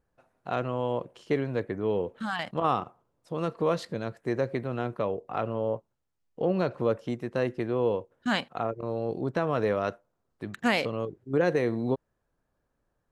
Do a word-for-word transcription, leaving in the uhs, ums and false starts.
あの、聞けるんだけど、はい。まあ、そんな詳しくなくて、だけどなんか、おあの、音楽は聴いてたいけど、はい。あの、歌まではあって、はい。その、裏で動く